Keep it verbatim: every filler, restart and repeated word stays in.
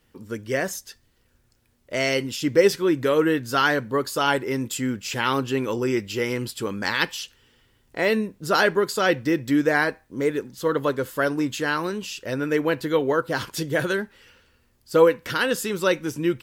the guest, and she basically goaded Xia Brookside into challenging Aaliyah James to a match. And Xia Brookside did do that, made it sort of like a friendly challenge, and then they went to go work out together. So it kind of seems like this new